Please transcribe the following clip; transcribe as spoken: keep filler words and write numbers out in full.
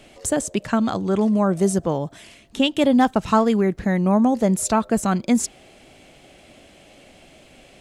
helps us become a little more visible. Can't get enough of Hollyweird Paranormal? Then stalk us on Instagram.